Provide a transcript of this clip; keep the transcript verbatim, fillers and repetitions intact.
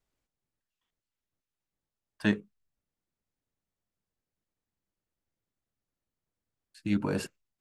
Sí, sí, pues.